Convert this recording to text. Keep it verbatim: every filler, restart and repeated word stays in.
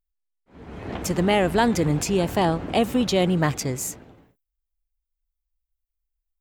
To the Mayor of London and T F L, every journey matters.